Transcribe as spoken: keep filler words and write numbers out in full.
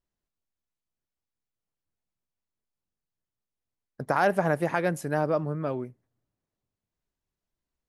انت عارف احنا في حاجة نسيناها بقى مهمة قوي.